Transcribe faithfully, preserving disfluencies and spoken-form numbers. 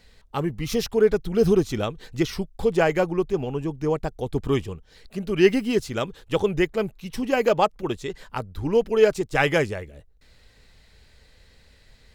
আমি বিশেষ করে এটা তুলে ধরেছিলাম যে সূক্ষ্ম জায়গাগুলোতে মনোযোগ দেওয়াটা কত প্রয়োজন, কিন্তু রেগে গিয়েছিলাম যখন দেখলাম কিছু জায়গা বাদ পড়েছে আর ধুলো পড়ে আছে জায়গায় জায়গায়।